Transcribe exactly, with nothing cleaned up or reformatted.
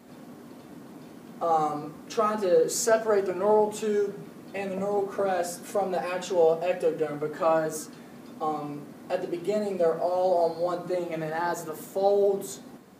um, trying to separate the neural tube and the neural crest from the actual ectoderm, because um, at the beginning they're all on one thing, and then as the folds